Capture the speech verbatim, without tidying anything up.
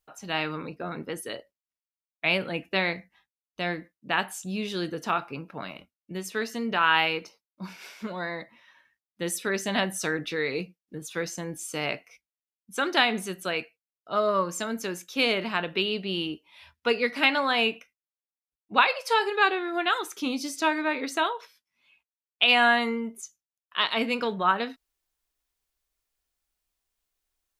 today when we go and visit, right? Like they're, they're, that's usually the talking point. This person died, or this person had surgery. This person's sick. Sometimes it's like, oh, so-and-so's kid had a baby, but you're kind of like, why are you talking about everyone else? Can you just talk about yourself? And I, I think a lot of